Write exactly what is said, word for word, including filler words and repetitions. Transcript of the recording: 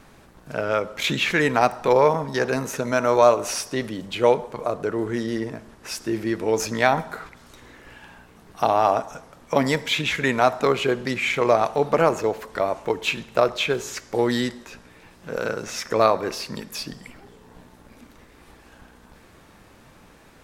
přišli na to, jeden se jmenoval Stevie Job a druhý Stevie Wozniak. A oni přišli na to, že by šla obrazovka počítače spojit s klávesnicí.